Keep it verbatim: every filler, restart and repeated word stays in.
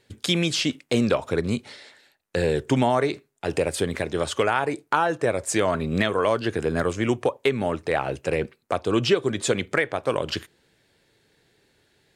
chimici e endocrini, eh, tumori, alterazioni cardiovascolari, alterazioni neurologiche del neurosviluppo e molte altre patologie o condizioni prepatologiche